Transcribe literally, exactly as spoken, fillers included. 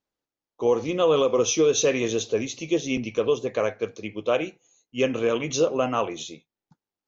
Coordina l'elaboració de sèries estadístiques i indicadors de caràcter tributari i en realitza l'anàlisi.